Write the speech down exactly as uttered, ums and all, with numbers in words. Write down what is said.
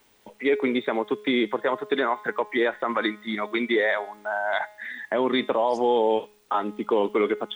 Quindi siamo tutti, portiamo tutte le nostre coppie a San Valentino, quindi è un, è un ritrovo antico quello che facciamo.